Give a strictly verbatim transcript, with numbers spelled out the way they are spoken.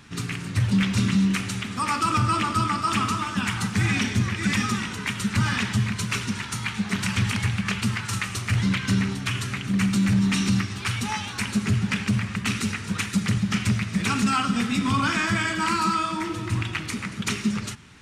Toma, toma, toma, toma, toma, vamos allá. El andar de mi morena